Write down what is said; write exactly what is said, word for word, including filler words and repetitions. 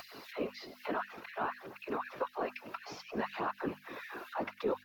face. And I, and I, you know, I felt like by seeing that happen, I could do